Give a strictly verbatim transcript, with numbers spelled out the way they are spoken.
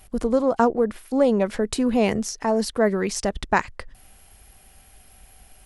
With a little outward fling of her two hands, Alice Greggory stepped back.